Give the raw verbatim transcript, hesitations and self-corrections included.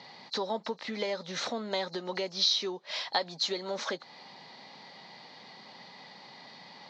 Restaurant populaire du front de mer de Mogadiscio, habituellement fréquenté.